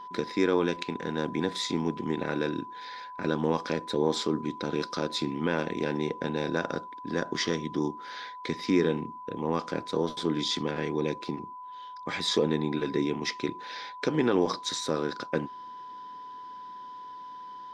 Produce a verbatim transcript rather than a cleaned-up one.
كثيرة، ولكن أنا بنفسي مدمن على ال... على مواقع التواصل بطريقة ما. يعني أنا لا أ- لا أشاهد كثيرا مواقع التواصل الاجتماعي، ولكن أحس أنني لدي مشكل. كم من الوقت تستغرق أنت